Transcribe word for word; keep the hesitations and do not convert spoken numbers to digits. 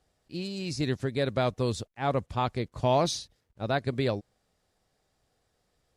Easy to forget about those out-of-pocket costs. Now, that could be a